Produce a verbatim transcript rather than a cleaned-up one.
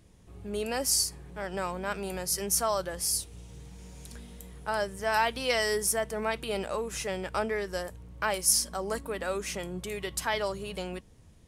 Mimas, or no, not Mimas, Enceladus. Uh, the idea is that there might be an ocean under the ice, a liquid ocean, due to tidal heating